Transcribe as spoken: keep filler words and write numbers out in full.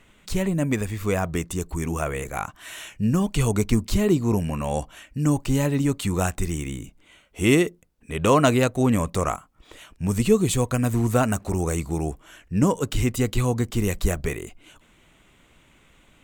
kĩarĩ na mĩthabibũ yambĩtie kwĩruha wega, no kĩhonge kĩu kĩarĩ igũrũ mũno, no kĩarĩrio kiuga atĩrĩrĩ, hĩ, nĩ ndona gĩa kũnyotora. Mũthige ũgĩcoka na thutha na kũrũga igũrũ, no ũkĩhĩtia kĩhonge kĩrĩa kĩa mbere.